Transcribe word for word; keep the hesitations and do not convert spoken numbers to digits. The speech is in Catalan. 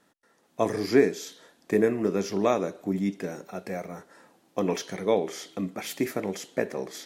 Els rosers tenen una desolada collita a terra, on els caragols empastifen els pètals.